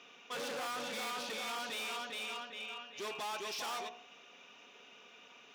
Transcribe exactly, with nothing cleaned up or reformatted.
जो बादशाह